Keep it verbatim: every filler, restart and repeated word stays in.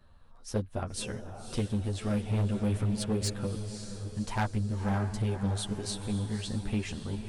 said Vavasor, taking his right hand away from his waistcoat and tapping the round tables with his fingers impatiently.